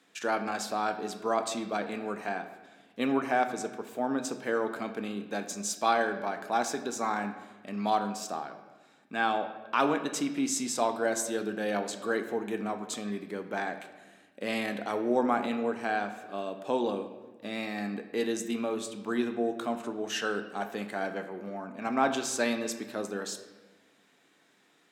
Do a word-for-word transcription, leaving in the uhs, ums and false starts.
Strabonize five is brought to you by Inward Half. Inward Half is a performance apparel company that's inspired by classic design and modern style. Now, I went to T P C Sawgrass the other day. I was grateful to get an opportunity to go back, and I wore my Inward Half uh, polo, and it is the most breathable, comfortable shirt I think I've ever worn. And I'm not just saying this because they're a